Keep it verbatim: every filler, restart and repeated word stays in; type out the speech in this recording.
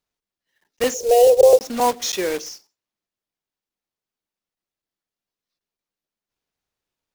The smell was noxious.